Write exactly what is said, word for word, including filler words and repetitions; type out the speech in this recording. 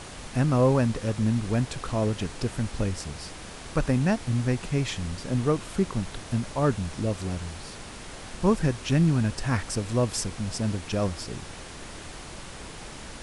M O and Edmund went to college at different places, but they met in vacations and wrote frequent and ardent love letters. Both had genuine attacks of love sickness and of jealousy.